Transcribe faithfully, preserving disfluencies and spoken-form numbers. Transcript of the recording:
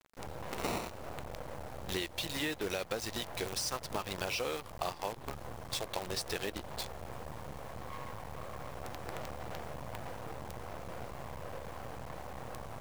Les piliers de la basilique Sainte-Marie-Majeure à Rome sont en estérélite.